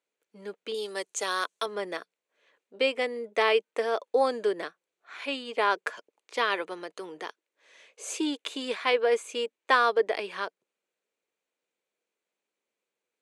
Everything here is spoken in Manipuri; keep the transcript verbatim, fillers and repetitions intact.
ꯅꯨꯄꯤꯃꯆꯥ ꯑꯃꯅ ꯕꯦꯒꯟ ꯗꯥꯏꯠꯇ ꯑꯣꯟꯗꯨꯅ ꯍꯩ ꯔꯥ ꯈꯛ ꯆꯥꯔꯕ ꯃꯇꯨꯡꯗ ꯁꯤꯈꯤ ꯍꯥꯏꯕ ꯑꯁꯤ ꯇꯥꯕꯗ ꯑꯩꯍꯥꯛ